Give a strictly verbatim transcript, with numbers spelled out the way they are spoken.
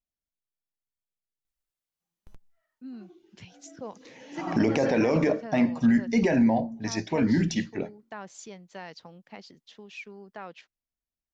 嗯，没错，这个Le 就是哈利波 catalogue 特这 inclut 个 从 également les 它 étoiles 开始 multiples. 出到现在，从开始出书到出